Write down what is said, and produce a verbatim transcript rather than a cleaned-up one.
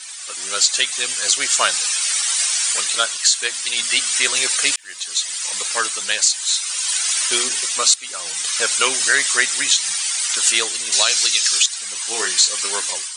but we must take them as we find them. One cannot expect any deep feeling of patriotism on the part of the masses, who, it must be owned, have no very great reason to feel any lively interest in the glories of the Republic.